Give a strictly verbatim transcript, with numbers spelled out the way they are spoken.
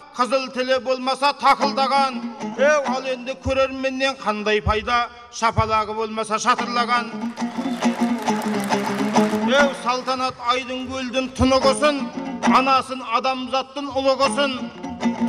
Kızıl tele bolmasa takıldagan. Ev al endi körermenden kanday fayda, şapalagı bolmasa şatırlagan. Ev saltanat aydın göldün tunugusun, anasın adamzattın ulugusun.